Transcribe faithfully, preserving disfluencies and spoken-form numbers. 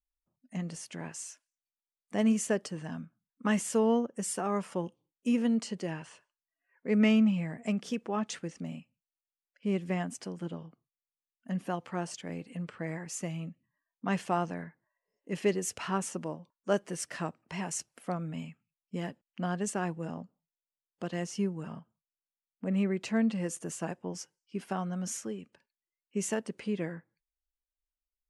and distress. Then he said to them, "My soul is sorrowful even to death. Remain here and keep watch with me." He advanced a little and fell prostrate in prayer, saying, "My Father, if it is possible, let this cup pass from me, yet not as I will, but as you will." When he returned to his disciples, he found them asleep. He said to Peter,